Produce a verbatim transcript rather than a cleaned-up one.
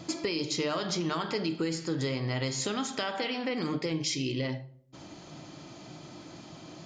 specie oggi note di questo genere sono state rinvenute in Cile.